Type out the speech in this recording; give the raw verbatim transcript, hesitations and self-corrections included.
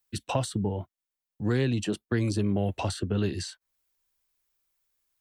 is possible really just brings in more possibilities.